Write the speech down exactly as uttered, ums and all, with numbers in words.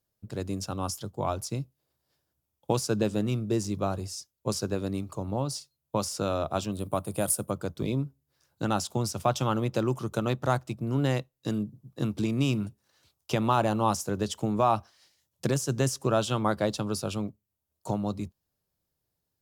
credința noastră cu alții, o să devenim bezibaris, o să devenim comozi, o să ajungem poate chiar să păcătuim în ascuns, să facem anumite lucruri că noi practic nu ne împlinim chemarea noastră. Deci cumva trebuie să descurajăm, că aici am vrut să ajung comodit.